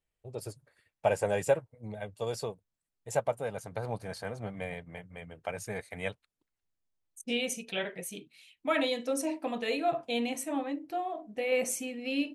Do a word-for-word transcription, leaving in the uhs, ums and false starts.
Entonces, para estandarizar mm, eh, todo eso, esa parte de las empresas multinacionales me, me, me, me me parece genial. Sí, sí, claro que sí. Bueno, y entonces, como te digo, en ese momento decidí